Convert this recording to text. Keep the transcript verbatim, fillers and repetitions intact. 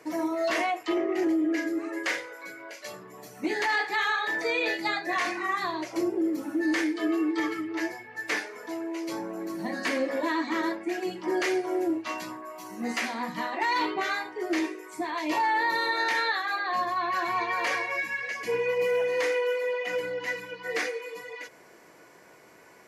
bila kau tinggalkan aku, hancurlah hatiku, mesra harapanku sayang.